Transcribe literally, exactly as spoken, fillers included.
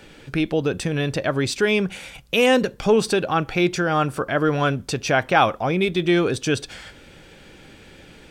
people that tune into every stream, and posted on Patreon for everyone to check out. All you need to do is just